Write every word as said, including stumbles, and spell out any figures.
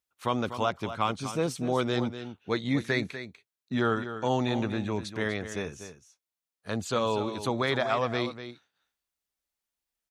from the from collective, collective consciousness, consciousness more than, more than what you what think, you think your, your own individual, individual experience, experience is. is. And so, so it's a way, it's a to, way elevate to elevate